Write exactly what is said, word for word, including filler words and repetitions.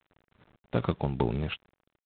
так как он был внешне